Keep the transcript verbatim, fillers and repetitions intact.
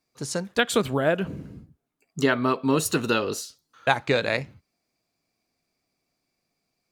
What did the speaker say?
to send? Decks with red. Yeah, mo- most of those. That good, eh?